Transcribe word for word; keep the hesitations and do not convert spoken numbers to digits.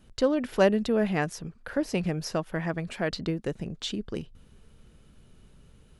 Dillard fled into a hansom, cursing himself for having tried to do the thing cheaply.